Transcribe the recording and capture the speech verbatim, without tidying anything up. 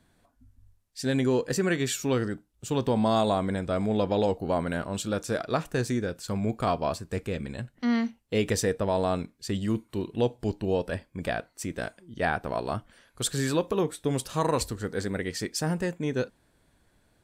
Silleen niin kuin, esimerkiksi sulla, sulla tuo maalaaminen tai mulla valokuvaaminen on sillä, että se lähtee siitä, että se on mukavaa se tekeminen. Mm. Eikä se tavallaan se juttu, lopputuote, mikä siitä jää tavallaan. Koska siis loppujen lopuksi tuommoiset harrastukset esimerkiksi, sähän teet niitä